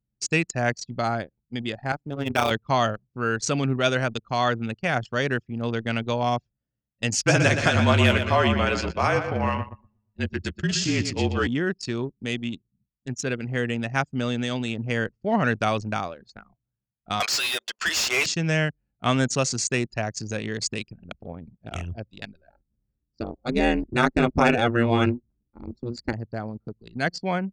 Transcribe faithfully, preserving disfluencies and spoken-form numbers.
Estate tax, you buy maybe a half million dollar car for someone who'd rather have the car than the cash, right? Or if you know they're gonna go off and spend that kind of money on a car, you might as well buy it for them. And if it depreciates over a year or two, maybe instead of inheriting the half a million, they only inherit four hundred thousand dollars now. Um, so you have depreciation there, um, that's less estate taxes that your estate can end up owing uh, yeah. at the end of that. So again, not going to apply to everyone. Um, so let's kind of hit that one quickly. Next one